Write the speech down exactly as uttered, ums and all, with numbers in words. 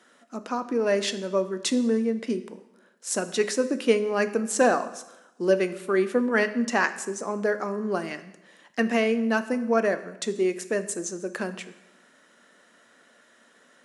A population of over two million people, subjects of the king like themselves, living free from rent and taxes on their own land, and paying nothing whatever to the expenses of the country.